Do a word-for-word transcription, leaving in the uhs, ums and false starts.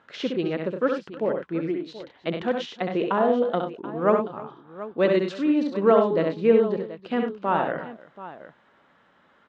shipping at the first port we reached, and touched at the Isle of Roha, where the trees grow that yield campfire.